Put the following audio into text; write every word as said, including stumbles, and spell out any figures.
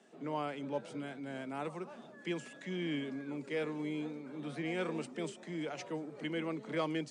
Não há envelopes na, na, na árvore. Penso que, não quero induzir em erro, mas penso que acho que é o primeiro ano que realmente